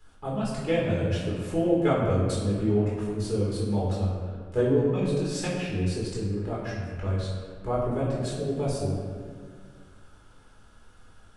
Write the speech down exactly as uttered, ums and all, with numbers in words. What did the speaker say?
I must again urge that four gunboats may be ordered for the service in Malta. They will most essentially assist in the reduction of the place by preventing small vessels